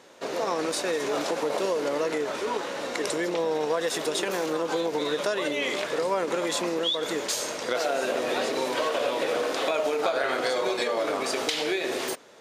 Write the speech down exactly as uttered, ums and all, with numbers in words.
No, no sé, un poco de todo, la verdad que, que tuvimos varias situaciones donde no pudimos concretar, y, pero bueno, creo que hicimos un gran partido. Gracias. Para, por el par, me pegó contigo, se fue muy bien.